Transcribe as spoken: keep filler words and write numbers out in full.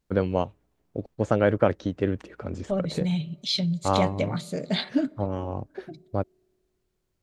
でもまあ、お子さんがいるから聞いてるっていう感じですそうですかね。ね。一緒に付き合ってあます。あ、ああ、まあ